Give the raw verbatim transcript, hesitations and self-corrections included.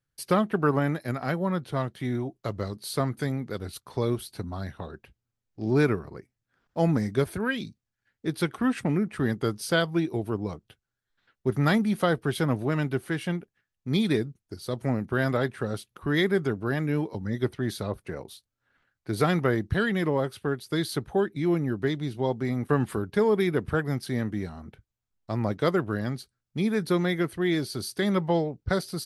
It's Doctor Berlin, and I want to talk to you about something that is close to my heart. Literally, omega three. It's a crucial nutrient that's sadly overlooked. With ninety-five percent of women deficient, Needed, the supplement brand I trust, created their brand new omega three soft gels. Designed by perinatal experts, they support you and your baby's well-being from fertility to pregnancy and beyond. Unlike other brands, Needed's omega three is sustainable, pesticide